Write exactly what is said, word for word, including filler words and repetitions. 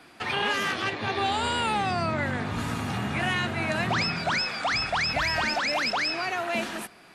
Ah, al pabor! Grabe yun. Grabe. What a way to